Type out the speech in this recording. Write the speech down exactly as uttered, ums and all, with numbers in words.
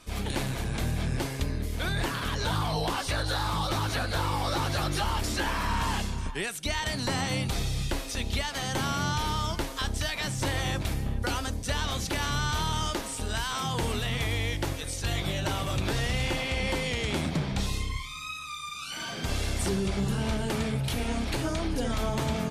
It's getting late to give it all. I took a sip from a devil's cup. Slowly, it's taking over me. The water can't come down.